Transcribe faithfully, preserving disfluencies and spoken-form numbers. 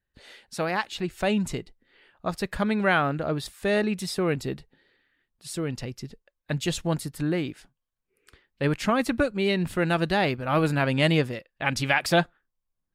So I actually fainted. After coming round, I was fairly disoriented, disorientated and just wanted to leave. They were trying to book me in for another day, but I wasn't having any of it. Anti-vaxxer.